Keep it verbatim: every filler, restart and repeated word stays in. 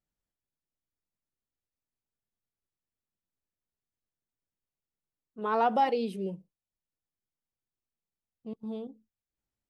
Malabarismo. Uhum.